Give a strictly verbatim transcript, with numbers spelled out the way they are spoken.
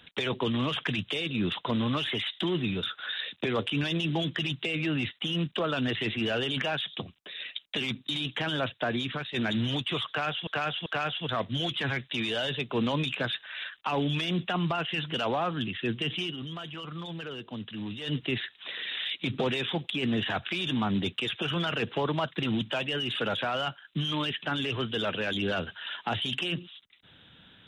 pero con unos criterios, con unos estudios. Pero aquí no hay ningún criterio distinto a la necesidad del gasto. Triplican las tarifas en muchos casos, casos, casos, a muchas actividades económicas, aumentan bases gravables, es decir, un mayor número de contribuyentes. Y por eso quienes afirman de que esto es una reforma tributaria disfrazada no están lejos de la realidad. Así que